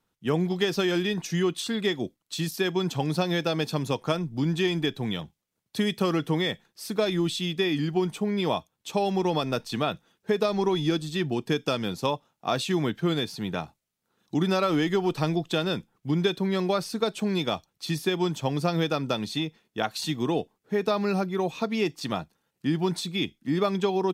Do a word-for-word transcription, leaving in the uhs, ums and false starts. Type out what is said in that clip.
영국에서 열린 주요 칠 개국 지 세븐 정상회담에 참석한 문재인 대통령. 트위터를 통해 스가 요시히데 일본 총리와 처음으로 만났지만 회담으로 이어지지 못했다면서 아쉬움을 표현했습니다. 우리나라 외교부 당국자는 문 대통령과 스가 총리가 지 세븐 정상회담 당시 약식으로 회담을 하기로 합의했지만 일본 측이 일방적으로